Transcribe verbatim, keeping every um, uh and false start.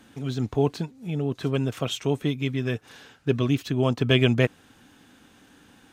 It was important, you know, to win the first trophy. It gave you the, the belief to go on to bigger and better.